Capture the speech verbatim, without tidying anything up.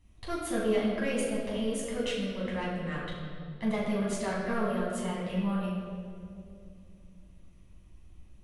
told Sylvia and Grace that the Hayes coachman would drive them out, and that they would start early on Saturday morning.